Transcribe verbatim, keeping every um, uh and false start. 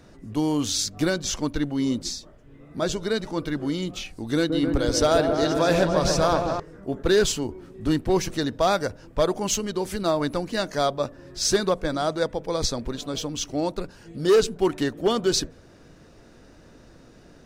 dos grandes contribuintes. Mas o grande contribuinte, o grande empresário, ele vai repassar o preço do imposto que ele paga para o consumidor final. Então, quem acaba sendo apenado é a população. Por isso, nós somos contra, mesmo porque quando esse